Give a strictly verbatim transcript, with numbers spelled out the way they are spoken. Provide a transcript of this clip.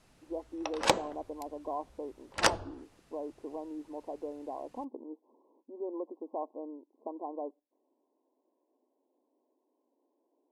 Jesse was showing up in like a golf shirt and khakis, right, to run these multi-billion dollar companies, you then look at yourself and sometimes I